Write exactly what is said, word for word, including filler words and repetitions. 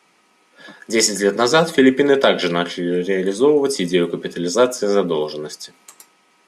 Десять лет назад Филиппины также начали реализовывать идею капитализации задолженности.